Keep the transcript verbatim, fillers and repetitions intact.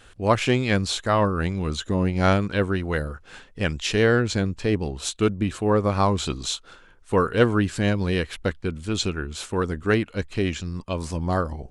Washing and scouring was going on everywhere, and chairs and tables stood before the houses, for every family expected visitors for the great occasion of the morrow.